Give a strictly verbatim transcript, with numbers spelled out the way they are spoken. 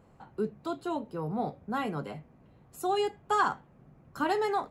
ウッド調教もないので、そういった軽めの